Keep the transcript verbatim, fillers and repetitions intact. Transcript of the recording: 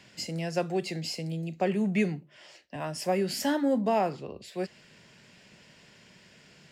не озаботимся, не, не полюбим а, свою самую базу, свой